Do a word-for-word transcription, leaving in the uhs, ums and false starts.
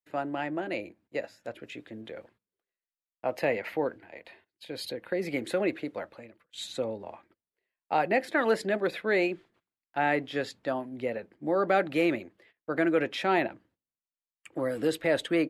refund my money. Yes, that's what you can do. I'll tell you, Fortnite. It's just a crazy game. So many people are playing it for so long. Uh, next on our list, number three, I just don't get it. More about gaming. We're going to go to China, where this past week,